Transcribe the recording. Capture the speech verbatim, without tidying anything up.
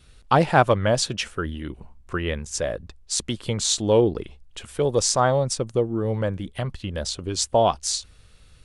I have a message for you, Brian said, speaking slowly to fill the silence of the room and the emptiness of his thoughts.